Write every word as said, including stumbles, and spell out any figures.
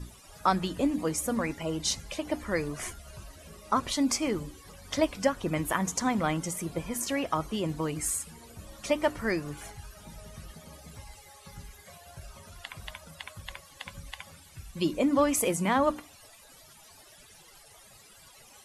On the invoice summary page, click Approve. Option two. Click Documents and Timeline to see the history of the invoice. Click Approve. The invoice is now approved.